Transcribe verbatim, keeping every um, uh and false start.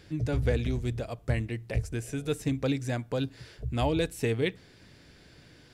the value with the appended text. This is the simple example. Now let's save it.